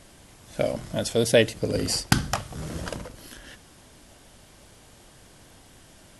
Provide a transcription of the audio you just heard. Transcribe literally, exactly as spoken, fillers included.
So that's for the safety police.